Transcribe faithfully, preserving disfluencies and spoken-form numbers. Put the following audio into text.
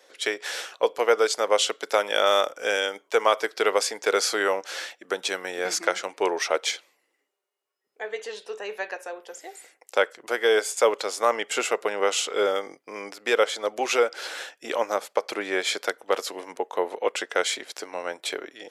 Szybciej odpowiadać na wasze pytania, y, tematy, które was interesują i będziemy je mhm. z Kasią poruszać. A wiecie, że tutaj Vega cały czas jest? Tak, Vega jest cały czas z nami, przyszła, ponieważ y, zbiera się na burzę i ona wpatruje się tak bardzo głęboko w oczy Kasi w tym momencie i